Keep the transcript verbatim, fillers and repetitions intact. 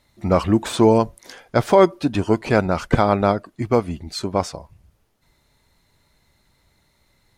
Nach Luxor erfolgte die Rückkehr nach Karnak überwiegend zu Wasser.